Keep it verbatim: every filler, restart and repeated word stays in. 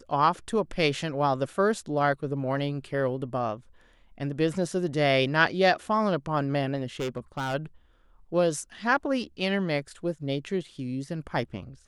off to a patient while the first lark of the morning caroled above, and the business of the day, not yet fallen upon men in the shape of cloud, was happily intermixed with nature's hues and pipings.